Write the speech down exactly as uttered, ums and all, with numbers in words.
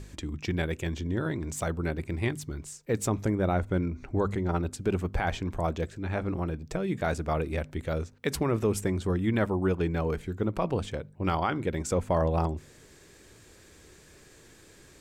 to genetic engineering and cybernetic enhancements. It's something that I've been working on. It's a bit of a passion project, and I haven't wanted to tell you guys about it yet because it's one of those things where you never really know if you're going to publish it. Well, now I'm getting so far along.